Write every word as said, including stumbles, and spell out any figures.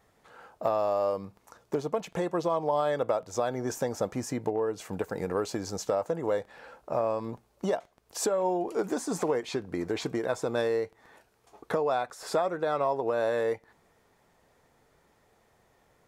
Um, there's a bunch of papers online about designing these things on P C boards from different universities and stuff. Anyway, um, yeah, so this is the way it should be. There should be an S M A coax, solder down all the way,